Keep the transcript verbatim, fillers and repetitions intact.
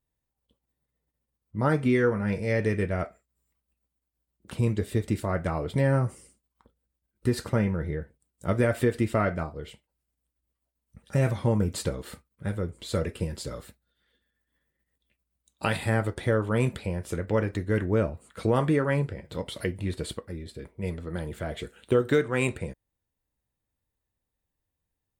My gear, when I added it up, came to fifty-five dollars. Now, disclaimer here. Of that fifty-five dollars, I have a homemade stove. I have a soda can stove. I have a pair of rain pants that I bought at the Goodwill. Columbia rain pants. Oops, I used, a, I used the name of a manufacturer. They're good rain pants.